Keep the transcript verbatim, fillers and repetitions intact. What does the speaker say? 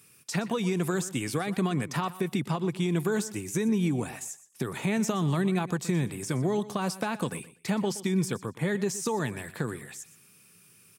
Temple University is ranked among the top fifty public universities in the U S Through hands-on learning opportunities and world-class faculty, Temple students are prepared to soar in their careers.